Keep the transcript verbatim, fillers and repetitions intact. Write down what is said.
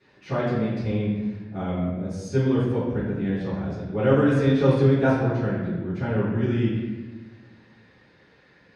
try to maintain um, a similar footprint that the N H L has. Like whatever it is the N H L is doing, that's what we're trying to do. We're trying to really